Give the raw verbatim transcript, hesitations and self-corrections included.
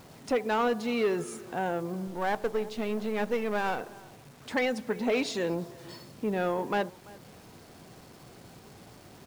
Technology is um, rapidly changing. I think about transportation, you know, my